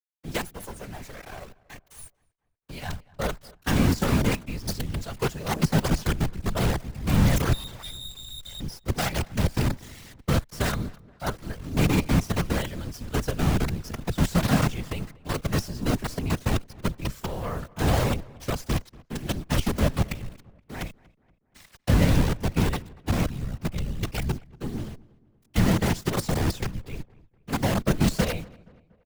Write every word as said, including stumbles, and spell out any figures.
yes, this is a measure of X. Yeah, but I mean, so we make these decisions. Of course, we always have uncertainty about it. Never provide up nothing. But um, uh, maybe instead of measurements, let's have another example. So sometimes you think, look, this is an interesting effect, but before I trust it, I should replicate it, right? And then you replicate it, and maybe you replicate it again. And then there's still some uncertainty. And then, but you say,